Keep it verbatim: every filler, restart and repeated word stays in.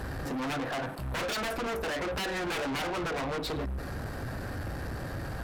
si no manejara. Otra más que me gustaría contar es la del árbol de Guamúchil.